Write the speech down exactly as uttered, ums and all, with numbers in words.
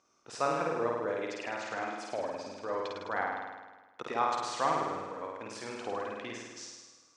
The sun had a rope ready to cast round its horns and throw it to the ground, but the ox was stronger than the rope and soon tore it in pieces.